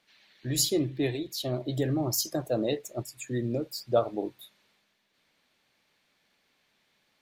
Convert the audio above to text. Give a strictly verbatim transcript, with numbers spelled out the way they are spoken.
Lucienne Perry tient également un site internet intitulé Notes d'Artbrut.